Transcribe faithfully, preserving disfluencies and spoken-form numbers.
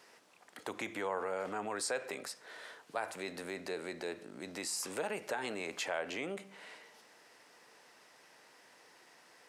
to keep your uh, memory settings. But with, with, with, with, with this very tiny charging,